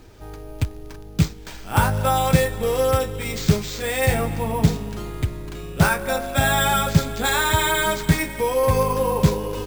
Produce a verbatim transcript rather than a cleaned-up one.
I thought it would be so simple, like a thousand times before.